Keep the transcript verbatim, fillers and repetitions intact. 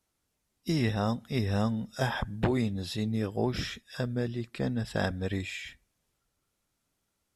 Iha, iha, aḥebbuy n zzin iɣucc, a Malika n At Ɛemric.